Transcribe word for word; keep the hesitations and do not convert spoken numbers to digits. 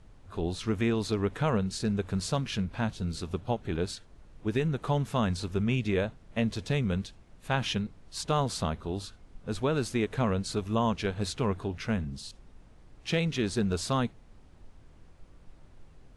reveals a recurrence in the consumption patterns of the populace, within the confines of the media, entertainment, fashion, style cycles, as well as the occurrence of larger historical trends. Changes in the psyche